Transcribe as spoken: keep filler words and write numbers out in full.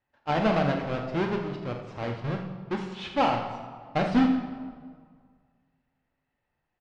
Einer meiner Charaktere, die ich dort zeichne, ist schwarz. Weißt du?